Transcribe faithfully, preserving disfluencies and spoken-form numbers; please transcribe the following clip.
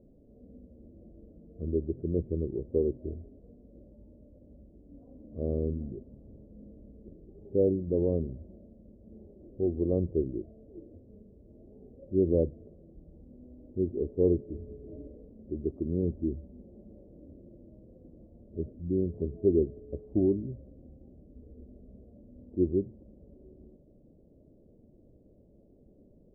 and the definition of authority, and tell the one who voluntarily gave up his authority to the community is being considered a fool, stupid,